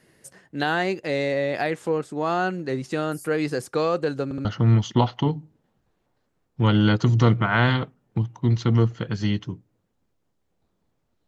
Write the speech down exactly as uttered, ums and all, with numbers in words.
Nike eh, Air Force One edición ترافيس سكوت del dos عشان مصلحته ولا تفضل معاه وتكون سبب في أذيته؟